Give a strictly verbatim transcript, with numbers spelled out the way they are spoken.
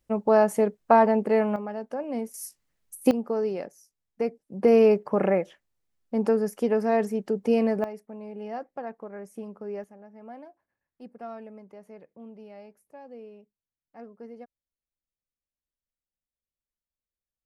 uno puede hacer para entrenar una maratón es cinco días de, de correr. Entonces quiero saber si tú tienes la disponibilidad para correr cinco días a la semana y probablemente hacer un día extra de algo que se llama